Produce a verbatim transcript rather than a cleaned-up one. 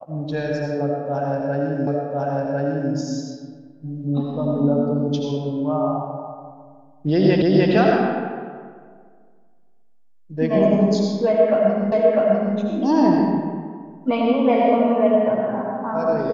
जैसा लगता है रईस लगता है रईस मौका मिला तो छोड़ूंगा। यही है यही है क्या? देखो वेलकम वेलकम नहीं वेलकम वेलकम। अरे